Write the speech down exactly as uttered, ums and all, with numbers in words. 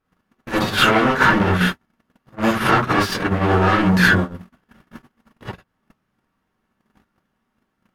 It's trying to kind of refocus and realign to